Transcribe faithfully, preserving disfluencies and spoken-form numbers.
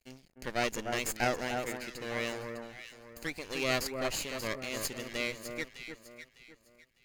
provides a nice outline for the tutorial. Frequently asked questions are answered in there. You're